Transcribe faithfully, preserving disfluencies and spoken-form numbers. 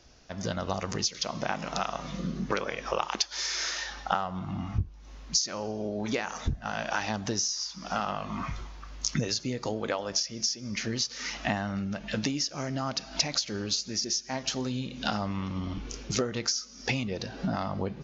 I've done a lot of research on that, um, really a lot. Um, so yeah, I, I have this um, this vehicle with all its heat signatures, and these are not textures. This is actually um, Vertex painted uh, with